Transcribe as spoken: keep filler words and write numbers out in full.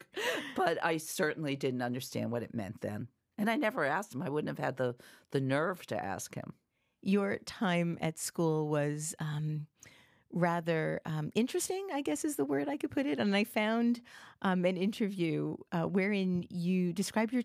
But I certainly didn't understand what it meant then. And I never asked him. I wouldn't have had the, the nerve to ask him. Your time at school was um, rather um, interesting, I guess is the word I could put it. And I found um, an interview uh, wherein you describe your